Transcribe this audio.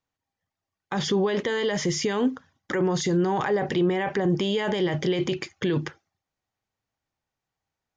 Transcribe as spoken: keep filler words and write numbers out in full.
A su vuelta de la cesión, promocionó a la primera plantilla del Athletic Club.